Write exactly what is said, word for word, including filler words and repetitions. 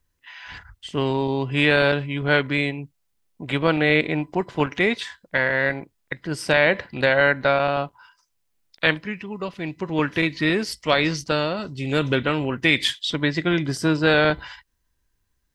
So here you have been given a input voltage, and it is said that the amplitude of input voltage is twice the general background voltage. So basically this is a